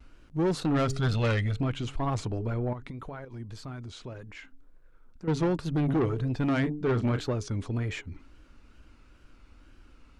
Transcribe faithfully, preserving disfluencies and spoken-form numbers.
Wilson rested his leg as much as possible by walking quietly beside the sledge. The result has been good, and tonight there is much less inflammation.